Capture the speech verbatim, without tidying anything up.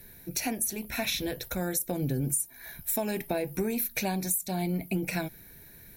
intensely passionate correspondence, followed by brief clandestine encounters.